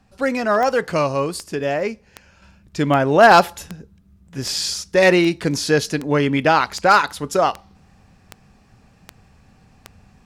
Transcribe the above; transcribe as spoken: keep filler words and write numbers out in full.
Bring in our other co-host today. To my left, the steady, consistent William E. Docs. Docs, what's up?